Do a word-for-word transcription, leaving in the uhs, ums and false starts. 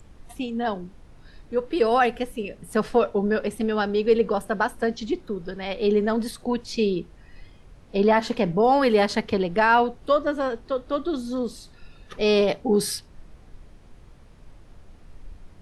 Assim, não. E o pior é que, assim, se eu for, o meu, esse meu amigo, ele gosta bastante de tudo, né? Ele não discute, ele acha que é bom, ele acha que é legal, todas a, to, todos os, é, os